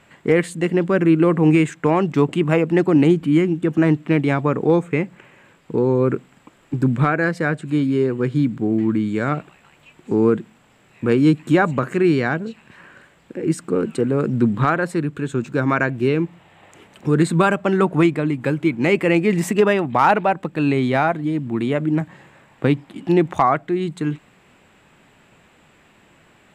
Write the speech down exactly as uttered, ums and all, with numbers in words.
Ads देखने पर reload होंगे स्टोन, जो कि भाई अपने को नहीं चाहिए क्योंकि अपना इंटरनेट यहाँ पर ऑफ है। और दोबारा से आ चुकी है ये वही बोड़िया। और भाई ये क्या बकरी यार इसको, चलो दोबारा से रिफ्रेश हो चुका है हमारा गेम। और इस बार अपन लोग वही गलती गलती नहीं करेंगे जिससे कि भाई बार बार पकड़ ले यार। ये बुढ़िया भी ना भाई इतने फाट ही चल